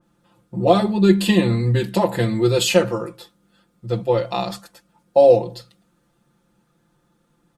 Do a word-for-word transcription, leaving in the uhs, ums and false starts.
“Why would a king be talking with a shepherd?” the boy asked, awed.